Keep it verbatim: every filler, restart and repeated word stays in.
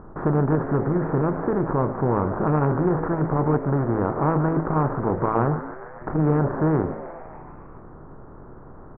And distribution of City Club forums on IdeaStream Public Media are made possible by P N C.